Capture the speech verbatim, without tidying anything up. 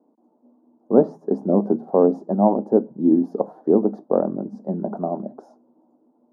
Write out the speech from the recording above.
List is noted for his innovative use of field experiments in economics.